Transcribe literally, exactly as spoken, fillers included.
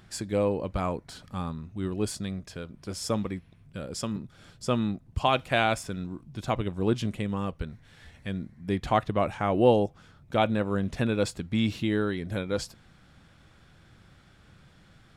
weeks ago about um, we were listening to, to somebody uh, some some podcast, and the topic of religion came up, and and they talked about how, well, God never intended us to be here. He intended us to